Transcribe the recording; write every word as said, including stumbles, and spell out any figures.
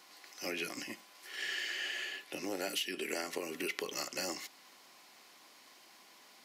Oh, is that me? Don't know what that's the other half for, I've just put that down.